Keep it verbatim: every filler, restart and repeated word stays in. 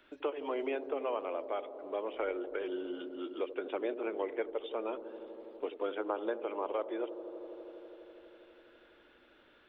Y movimiento no van a la par. Vamos a ver, el, el, los pensamientos en cualquier persona pues pueden ser más lentos, más rápidos.